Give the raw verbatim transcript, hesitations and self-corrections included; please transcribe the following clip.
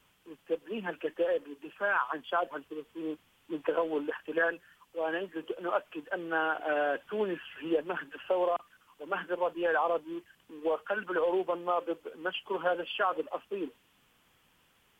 تبنيها الكتائب للدفاع عن شعبها الفلسطيني من تغول الاحتلال. وأنا يجب أن أؤكد أن تونس هي مهد الثورة ومهد الربيع العربي وقلب العروبة النابض. نشكر هذا الشعب الأصيل